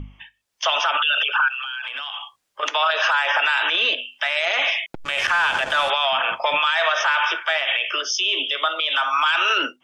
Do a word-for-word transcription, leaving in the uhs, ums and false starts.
สองสามเดือนที่ผ่านมานี่เนาะเพิ่นบ่ให้ขายขนาดนี้แต่แม่ค้าก็เจ้าว่าความหมายว่าสามสิบแปดนี่คือซีนแต่มันมีน้ำมัน